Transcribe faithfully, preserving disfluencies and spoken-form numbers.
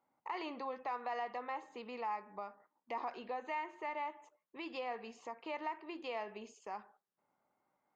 Elindultam veled a messzi világba, de ha igazán szeretsz, vigyél vissza, kérlek, vigyél vissza!